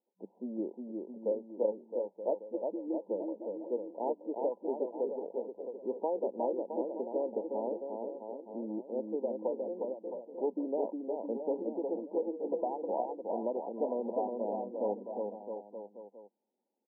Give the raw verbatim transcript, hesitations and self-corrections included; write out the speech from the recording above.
to see you, okay? So, so that's the key you can. Just ask yourself these questions. You'll find that ninety-five percent of the time, the answer to that question will be no. And so you can just put it in the backlog and let it come in the background. So, so, so, so, so.